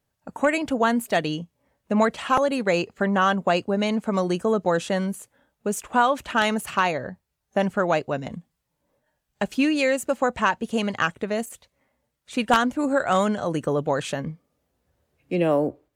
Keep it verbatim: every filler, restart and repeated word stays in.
According to one study, the mortality rate for non-white women from illegal abortions was twelve times higher than for white women. A few years before Pat became an activist, she'd gone through her own illegal abortion. You know,